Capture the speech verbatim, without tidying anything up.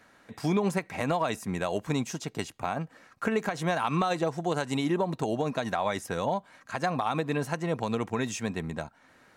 분홍색 배너가 있습니다. 오프닝 추측 게시판. 클릭하시면 안마의자 후보 사진이 일 번부터 오 번까지 나와 있어요. 가장 마음에 드는 사진의 번호를 보내주시면 됩니다.